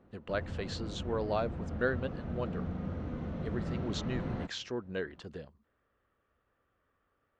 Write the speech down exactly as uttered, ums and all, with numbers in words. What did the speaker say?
Their black faces were alive with merriment and wonder. Everything was new and extraordinary to them.